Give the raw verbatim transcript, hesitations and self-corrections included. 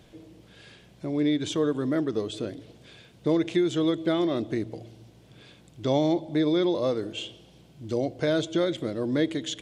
And we need to sort of remember those things. Don't accuse or look down on people. Don't belittle others. Don't pass judgment or make excuses.